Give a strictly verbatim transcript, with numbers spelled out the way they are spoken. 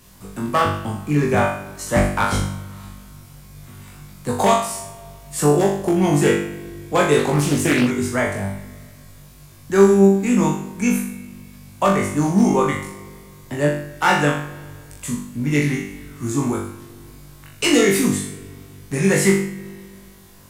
embarked on illegal strike action. The court, so what say what the commission is saying is right. Huh? They will, you know, give orders, they will rule on it, and then ask them to immediately resume work. If they refuse, the leadership